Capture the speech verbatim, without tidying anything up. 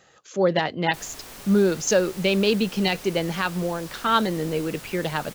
for that next move. So they may be connected and have more in common than they would appear to have at